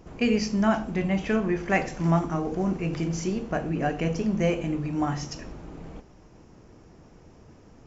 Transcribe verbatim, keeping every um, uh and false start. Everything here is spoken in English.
It is not the natural reflex among our own agency, but we are getting there and we must.